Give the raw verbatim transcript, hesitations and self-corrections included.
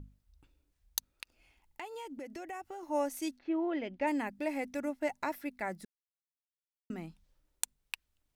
Enye gbedoɖaƒexɔ si tsiwo le Ghana kple ɣetoɖoƒe Afrika du me.